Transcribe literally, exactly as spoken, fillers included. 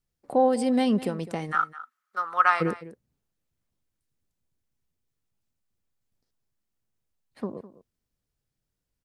工事免許みたいなのもらえる。そう。